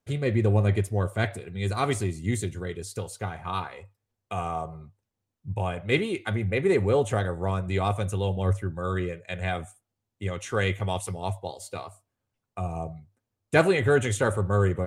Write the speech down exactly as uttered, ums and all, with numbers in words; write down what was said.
he may be the one that gets more affected. I mean, his, obviously his usage rate is still sky high. Um, but maybe, I mean, maybe they will try to run the offense a little more through Murray and, and have, you know, Trey come off some off-ball stuff. Um, definitely encouraging start for Murray, but